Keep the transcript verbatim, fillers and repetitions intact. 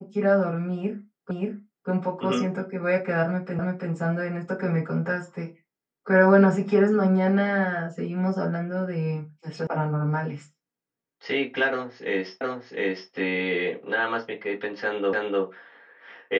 quiero dormir, ir, que un poco Ujú. siento que voy a quedarme quedarme pensando en esto que me contaste. Pero bueno, si quieres, mañana seguimos hablando de nuestros paranormales. Sí, claro, es- este, nada más me quedé pensando,